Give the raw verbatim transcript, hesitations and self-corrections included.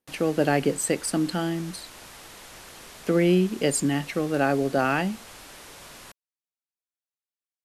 natural that I get sick sometimes. Three, it's natural that I will die.